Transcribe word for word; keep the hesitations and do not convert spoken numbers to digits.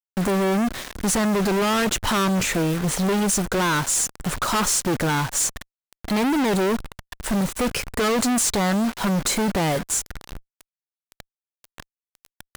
The room resembled a large palm tree with leaves of glass, of costly glass, and in the middle, from a thick golden stem, hung two beds.